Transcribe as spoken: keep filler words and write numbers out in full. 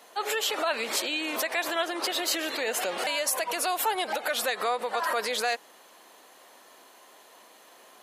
Dobrze się bawić i za każdym razem cieszę się, że tu jestem. Jest takie zaufanie do każdego, bo podchodzisz, dajesz